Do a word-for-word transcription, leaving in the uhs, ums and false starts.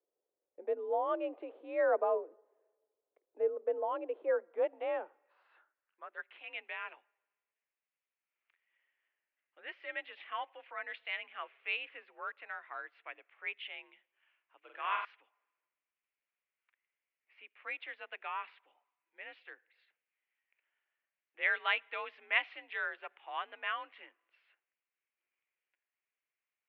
They've been longing to hear about, they've been longing to hear good news about their king in battle. Well, this image is helpful for understanding how faith is worked in our hearts by the preaching of the gospel. See, preachers of the gospel, ministers, they're like those messengers upon the mountains.